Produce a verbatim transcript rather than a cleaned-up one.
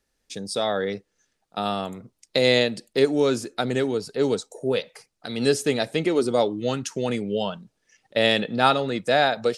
Sorry. Um, and it was, I mean, it was, it was quick. I mean, this thing, I think it was about one twenty-one. And not only that, but